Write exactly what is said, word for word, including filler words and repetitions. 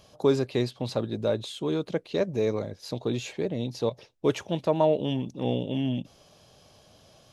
coisa que é responsabilidade sua e outra que é dela. São coisas diferentes, ó. Vou te contar uma, um, um, um